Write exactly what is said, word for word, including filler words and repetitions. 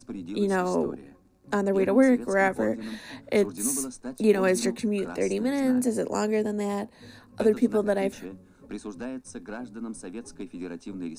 you know, on their way to work, wherever. It's, you know, is your commute thirty minutes? Is it longer than that? Other people that I've